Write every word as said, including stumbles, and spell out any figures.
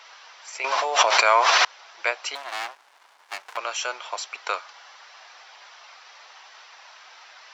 Sing Hoe Hotel, Betty Connection Hospital.